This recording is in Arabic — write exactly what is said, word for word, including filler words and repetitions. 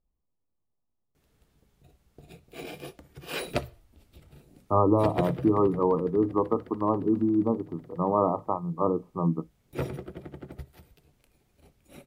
اه لا، بي اي هو الايدج بلوكر ان هو الاي بي نيجاتيف، ان هو اسرع من الار اكس نمبر.